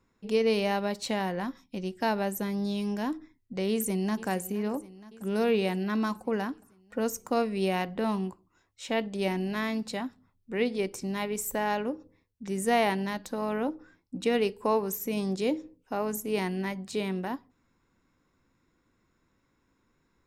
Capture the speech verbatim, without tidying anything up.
Gere y'abakyala eriko abazannyi nga Daisy Nakaziro, Gloria Namakula, Proscovia Adongo, Shadia Nancha, Bridget Nabisaalu, Desire Natoro, Jolly Kobusinje, Fauzia Najjemba,